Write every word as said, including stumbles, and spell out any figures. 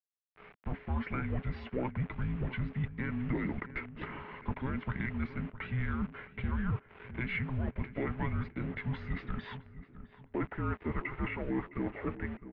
The first language is Swahili, which is the N-dialect. Her parents were Agnes and Pierre Carrier, and she grew up with five brothers and two sisters. My parents had a traditional lifestyle of hunting,